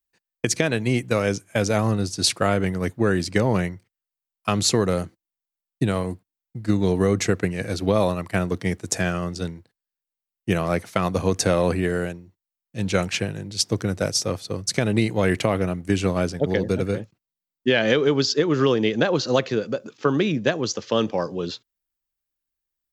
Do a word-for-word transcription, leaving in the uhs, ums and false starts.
it's kind of neat though, as, as Alan is describing like where he's going, I'm sort of, you know, Google road tripping it as well. And I'm kind of looking at the towns and, you know, like I found the hotel here in, in Junction and just looking at that stuff. So it's kind of neat while you're talking, I'm visualizing okay, a little bit okay. of it. Yeah, it, it was, it was really neat. And that was like, for me, that was the fun part was